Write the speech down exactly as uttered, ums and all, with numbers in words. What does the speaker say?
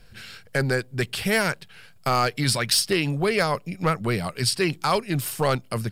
and that the cat uh, is like staying way out, not way out, it's staying out in front of the